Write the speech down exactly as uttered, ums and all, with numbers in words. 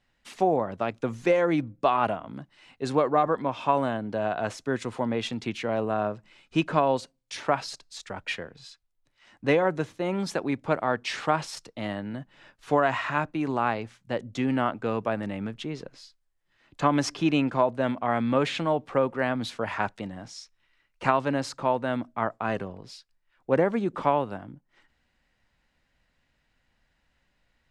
four, like the very bottom, is what Robert Mulholland, uh, a spiritual formation teacher I love, he calls trust structures. They are the things that we put our trust in for a happy life that do not go by the name of Jesus. Thomas Keating called them our emotional programs for happiness. Calvinists call them our idols. Whatever you call them,